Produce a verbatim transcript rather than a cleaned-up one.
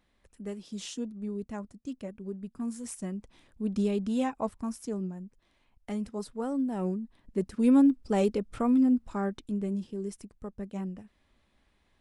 that he should be without a ticket would be consistent with the idea of concealment, and it was well known that women played a prominent part in the nihilistic propaganda.